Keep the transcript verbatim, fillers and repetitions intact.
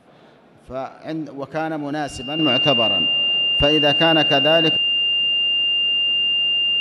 فعند وكان مناسبا معتبرا، فإذا كان كذلك